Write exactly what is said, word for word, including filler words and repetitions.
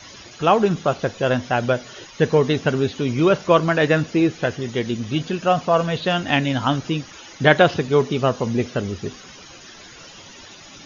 cloud infrastructure and cyber security service to U S government agencies, facilitating digital transformation and enhancing data security for public services.